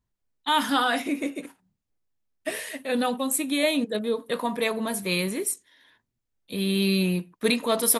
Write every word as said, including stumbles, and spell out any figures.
Ai, eu não consegui ainda, viu? Eu comprei algumas vezes e por enquanto eu só